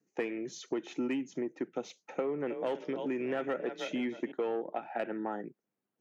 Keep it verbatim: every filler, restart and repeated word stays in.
things, which leads me to postpone and ultimately never achieve the goal I had in mind.